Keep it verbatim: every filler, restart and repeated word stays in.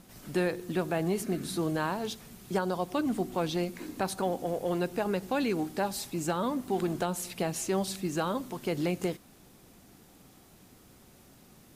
de l'urbanisme et du zonage, il n'y en aura pas de nouveaux projets parce qu'on on, on ne permet pas les hauteurs suffisantes pour une densification suffisante pour qu'il y ait de l'intérêt.